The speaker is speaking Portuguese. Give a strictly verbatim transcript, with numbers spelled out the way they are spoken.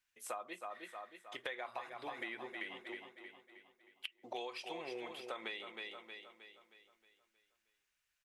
sabe? Sabe? Sabe? Que pega a parte do meio do peito. Gosto muito também.